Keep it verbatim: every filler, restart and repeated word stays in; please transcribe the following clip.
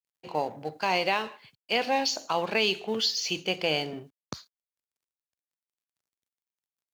bukaera erraz aurreikus zitekeen.